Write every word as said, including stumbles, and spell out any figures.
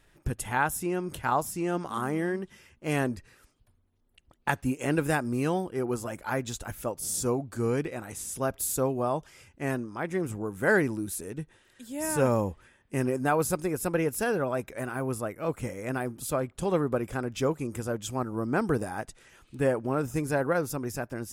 potassium, calcium, iron, and at the end of that meal, it was like I just I felt so good and I slept so well, and my dreams were very lucid. Yeah. So and, and that was something that somebody had said. They're like, and I was like, okay, and I so I told everybody kind of joking because I just wanted to remember that that one of the things I had read was somebody sat there and